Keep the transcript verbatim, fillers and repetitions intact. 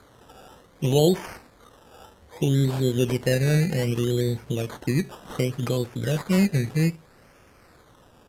Wolf is a vegetarian and really likes to eat, so he goes to the restaurant and he